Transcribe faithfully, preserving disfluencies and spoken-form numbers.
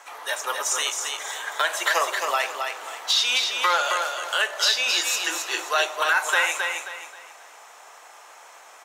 That's number six. Auntie Coke, like, like, she, bruh, she is stupid. Like, when I say